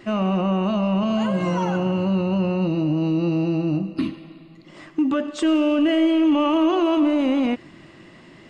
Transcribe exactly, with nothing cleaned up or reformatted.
बच्चों ने